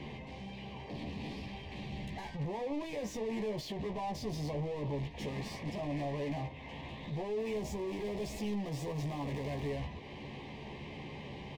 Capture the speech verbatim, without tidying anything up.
Broly as the leader of Super Bosses is a horrible choice. I'm telling you right now. Broly as the leader of this team was, was not a good idea.